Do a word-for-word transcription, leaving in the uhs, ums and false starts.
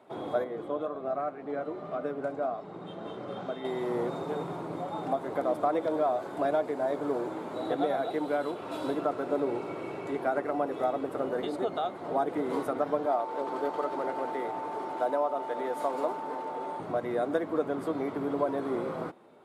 మరి సోదరుడు నారాయణరెడ్డి గారు, అదేవిధంగా మరి మాకు ఇక్కడ స్థానికంగా మైనార్టీ నాయకులు ఎంఏ హకీం గారు, మిగతా పెద్దలు ఈ కార్యక్రమాన్ని ప్రారంభించడం జరిగింది. వారికి ఈ సందర్భంగా హృదయపూర్వకమైనటువంటి ధన్యవాదాలు తెలియజేస్తూ ఉన్నాం. మరి అందరికీ కూడా తెలుసు నీటి విలువ అనేది